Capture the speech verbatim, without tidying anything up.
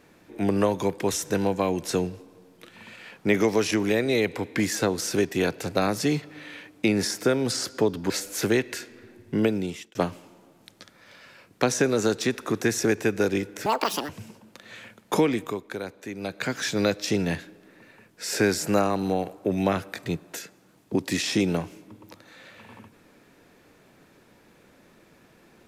mnogo posnemovalcev. Njegovo življenje je popisal sveti Atanazij in s tem spodbudil cvet meništva. Pa se na začetku te svete daritve, kolikokrat in na kakšne načine se znamo umakniti v tišino.